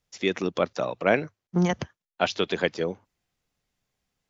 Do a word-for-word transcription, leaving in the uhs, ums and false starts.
Светлый портал, правильно? Нет. А что ты хотел?